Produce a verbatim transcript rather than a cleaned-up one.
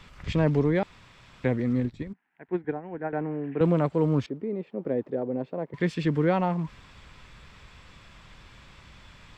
și n-ai buruia, prea bine mielcim. Ai pus granule, alea nu rămân acolo mult și bine și nu prea ai treabă în așa, dacă crește și buruiana.